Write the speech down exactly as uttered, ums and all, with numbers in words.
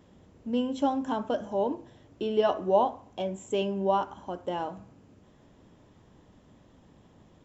Min Chong Comfort Home Elliot Walk and Seng Wah Hotel